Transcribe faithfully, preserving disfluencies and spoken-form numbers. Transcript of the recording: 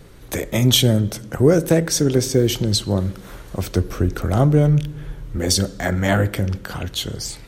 The ancient Huatec civilization is one of the pre-Columbian Mesoamerican cultures.